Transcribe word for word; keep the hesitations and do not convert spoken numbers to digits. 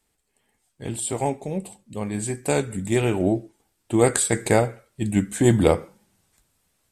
Elle se rencontre dans les États du Guerrero, d'Oaxaca et de Puebla.